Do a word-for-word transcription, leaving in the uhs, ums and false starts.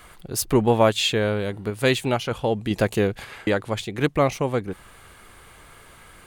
spróbować się jakby wejść w nasze hobby, takie jak właśnie gry planszowe, gry